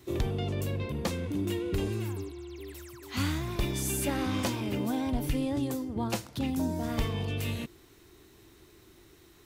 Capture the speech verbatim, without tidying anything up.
I sigh when I feel you walking by.